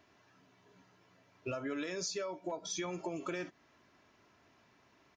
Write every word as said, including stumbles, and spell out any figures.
La violencia o coacción concreta